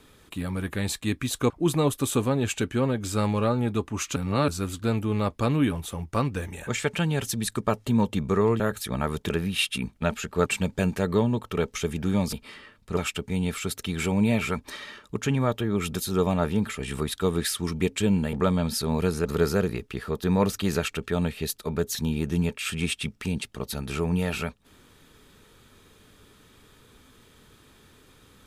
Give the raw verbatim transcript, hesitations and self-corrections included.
Amerykański episkop uznał stosowanie szczepionek za moralnie dopuszczalne ze względu na panującą pandemię. Oświadczenie arcybiskupa Timothy Broll reakcją na wytrywiści, na przykład Pentagonu, które przewidują zaszczepienie wszystkich żołnierzy. Uczyniła to już zdecydowana większość wojskowych w służbie czynnej. Problemem są rezerw w rezerwie piechoty morskiej. Zaszczepionych jest obecnie jedynie trzydzieści pięć procent żołnierzy.